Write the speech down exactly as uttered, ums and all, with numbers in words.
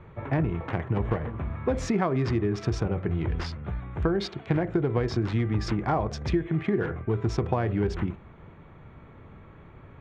any Technofright. Let's see how easy it is to set up and use. First, connect the device's U V C out to your computer with the supplied U S B.